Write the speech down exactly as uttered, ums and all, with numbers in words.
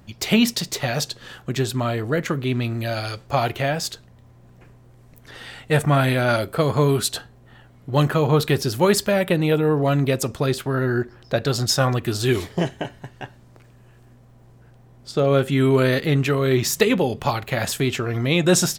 Taste Test, which is my retro gaming uh, podcast. If my uh, co-host, one co-host gets his voice back and the other one gets a place where that doesn't sound like a zoo. So if you uh, enjoy stable podcasts featuring me, this is